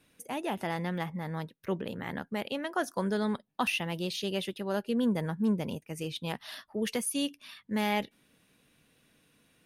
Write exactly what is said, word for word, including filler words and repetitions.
Egyáltalán nem lehetne nagy problémának, mert én meg azt gondolom, az sem egészséges, hogyha valaki minden nap minden étkezésnél húst eszik, mert